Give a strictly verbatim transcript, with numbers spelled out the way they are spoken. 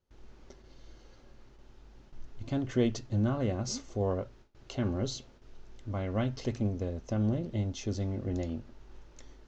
You can create an alias for cameras by right-clicking the thumbnail and choosing Rename.